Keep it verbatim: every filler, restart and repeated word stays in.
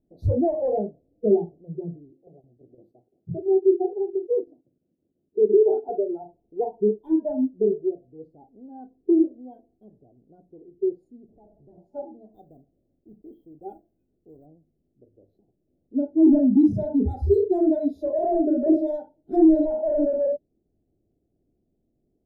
Semua orang telah menjadi orang berdosa. Semua kita orang berdosa. Kedua adalah waktu Adam berbuat dosa, naturnya Adam, natur itu sifat dasarnya Adam, itu sudah orang berdosa. Maka yang bisa dihasilkan dari seorang berdosa hanyalah orang berdosa.